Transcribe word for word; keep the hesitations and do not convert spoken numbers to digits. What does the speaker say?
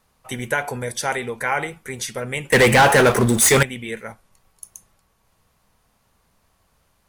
Attività commerciali locali principalmente legate alla produzione di birra.